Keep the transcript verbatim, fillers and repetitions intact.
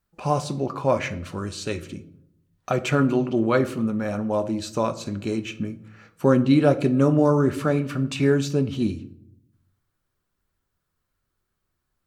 possible caution for his safety. I turned a little away from the man while these thoughts engaged me, for indeed I could no more refrain from tears than he.